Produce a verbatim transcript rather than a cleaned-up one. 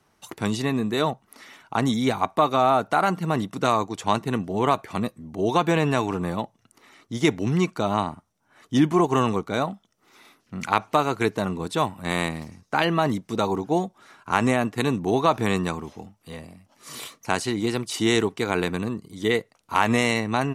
확 변신했는데요. 아니 이 아빠가 딸한테만 이쁘다 하고 저한테는 뭐라 변해, 뭐가 변했냐고 그러네요. 이게 뭡니까? 일부러 그러는 걸까요? 음, 아빠가 그랬다는 거죠. 예, 딸만 이쁘다 그러고 아내한테는 뭐가 변했냐 그러고. 예. 사실 이게 좀 지혜롭게 가려면은 이게 아내만